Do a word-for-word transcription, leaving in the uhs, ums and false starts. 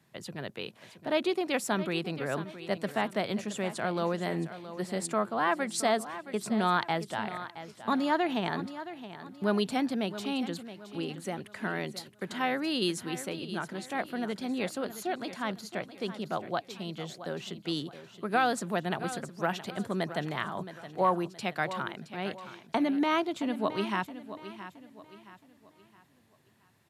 rates are going to be. But I do think there's some breathing room that the fact that interest rates are lower than the historical average says it's not as dire. On the other hand, when we tend to make changes, we exempt current retirees. We say you're not going to start for another ten years. So it's certainly time to start thinking about what changes those should be, regardless of whether or not we sort of rush to implement them now or we take our time, right? And the magnitude of what we have